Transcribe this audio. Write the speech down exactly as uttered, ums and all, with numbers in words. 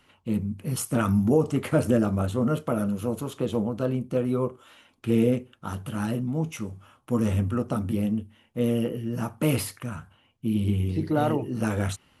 eh, estrambóticas del Amazonas para nosotros que somos del interior, que atraen mucho. Por ejemplo, también eh, la pesca Sí, y eh, claro. la gastronomía.